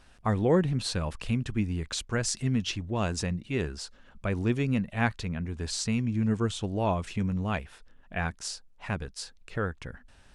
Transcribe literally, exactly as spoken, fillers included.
Our Lord himself came to be the express image he was and is by living and acting under this same universal law of human life, acts, habits, character.